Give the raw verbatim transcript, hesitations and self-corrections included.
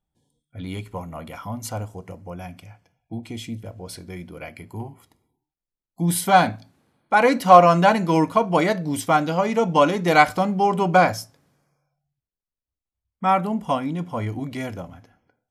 ولی یک بار ناگهان سر خود را بلند کرد. او کشید و با صدای دورگه گفت: گوسفند! برای تاراندن گرگ‌ها باید گوسفندهایی را بالای درختان برد و بست. مردم پایین پای او گرد آمدند.